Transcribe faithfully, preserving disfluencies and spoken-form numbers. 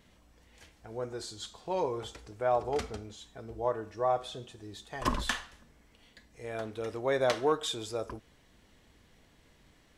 And when this is closed, the valve opens and the water drops into these tanks. And uh, the way that works is that the